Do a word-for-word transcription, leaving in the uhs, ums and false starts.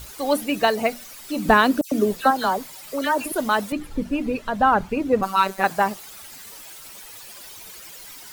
ਅਫਸੋਸ ਦੀ ਗੱਲ ਹੈ ਕਿ ਬੈਂਕ ਲੋਕਾਂ ਨਾਲ ਉਹਨਾਂ ਦੀ ਸਮਾਜਿਕ ਸਥਿਤੀ ਦੇ ਆਧਾਰ ਤੇ ਵਿਵਹਾਰ ਕਰਦਾ ਹੈ।